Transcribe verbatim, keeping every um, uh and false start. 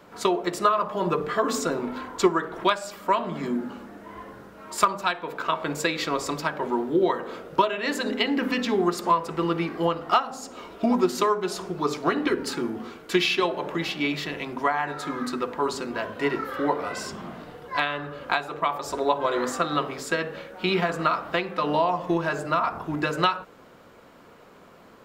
So it's not upon the person to request from you some type of compensation or some type of reward, but it is an individual responsibility on us, who the service was rendered to, to show appreciation and gratitude to the person that did it for us. And as the Prophet sallallahu alaihi wasallam, he said, he has not thanked Allah who has not, who does not